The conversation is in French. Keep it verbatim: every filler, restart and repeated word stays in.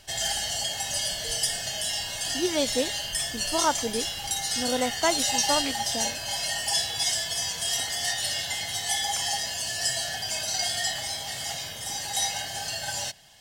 l'I V G, il faut rappeler, ne relève pas du confort médical.